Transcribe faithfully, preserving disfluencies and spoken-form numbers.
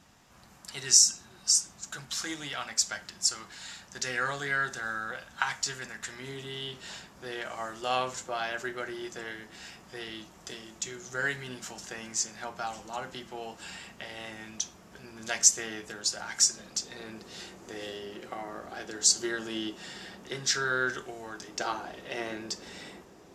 it is completely unexpected. So the day earlier, they're active in their community, they are loved by everybody, they they they do very meaningful things and help out a lot of people, and the next day there's an accident and they are either severely injured or they die. And